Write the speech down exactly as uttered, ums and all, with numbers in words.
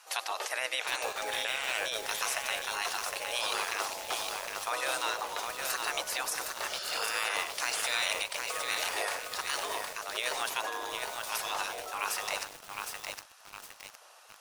ちょっとテレビ番組に出させていただいた時に女優の坂道代さん大衆演劇の方の遺言書の遺言書を乗らせて乗らせて